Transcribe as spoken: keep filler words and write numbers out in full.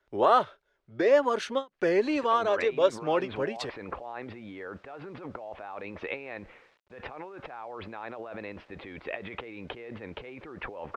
વાહ, બે વર્ષમાં પહેલી વાર આજે બસ મોડી પડી છે. And climbs a year, dozens of golf outings, and the Tunnel to Towers nine eleven Institute's educating kids in K through twelve